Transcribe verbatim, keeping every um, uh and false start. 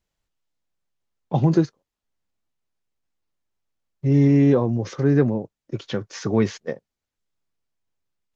あ、本当ですか？ええー、あ、もうそれでもできちゃうってすごいですね。